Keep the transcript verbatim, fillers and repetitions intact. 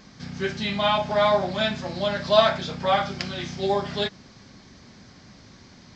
fifteen mile per hour wind from one o'clock is approximately floor click.